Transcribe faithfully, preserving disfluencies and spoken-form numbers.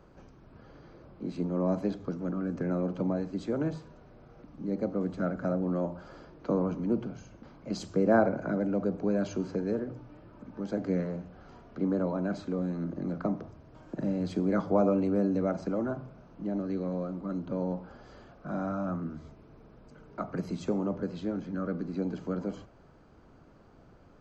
Y si no lo haces, pues bueno, el entrenador toma decisiones y hay que aprovechar cada uno todos los minutos. Esperar a ver lo que pueda suceder, pues hay que primero ganárselo en, en el campo. Eh, si hubiera jugado al nivel de Barcelona, ya no digo en cuanto a, a precisión o no precisión, sino repetición de esfuerzos,